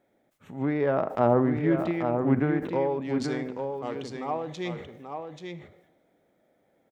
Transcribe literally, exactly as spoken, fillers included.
We uh, a review we, team. Uh, we do it all using, all our using technology. Our technology.